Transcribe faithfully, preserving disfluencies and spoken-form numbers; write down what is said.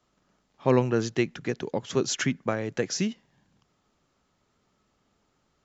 how long does it take to get to Oxford Street by taxi